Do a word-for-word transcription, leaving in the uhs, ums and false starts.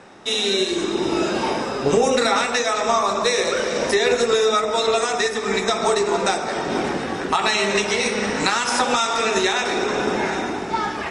மூன்று ஆண்டு காலமா வந்து தேர்தல் வரும்போதுலதான் தேசிய முன்னணி தான் போட்டிட்டு வந்தாங்க. ஆனா இன்னைக்கு நாசமாக்குறது யாரு?